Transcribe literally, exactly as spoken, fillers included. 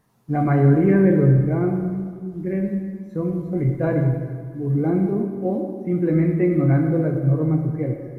La mayoría de los gangrel son solitarios, burlando o simplemente ignorando las normas sociales.